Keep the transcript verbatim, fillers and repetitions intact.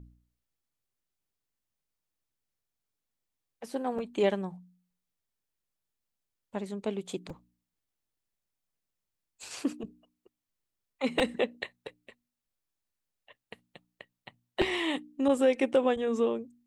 Es uno muy tierno, parece un peluchito. No sé de qué tamaño son.